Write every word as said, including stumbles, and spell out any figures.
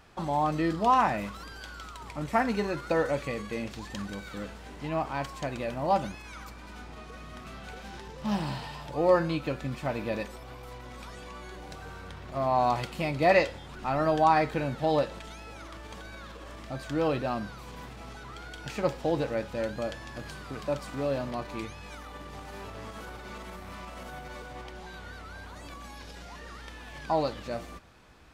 Come on, dude. Why? I'm trying to get it at third. Okay, Danish is going to go for it. You know what? I have to try to get an eleven. Or Nico can try to get it. Oh, I can't get it. I don't know why I couldn't pull it. That's really dumb. I should have pulled it right there, but that's, that's really unlucky. I'll let Jeff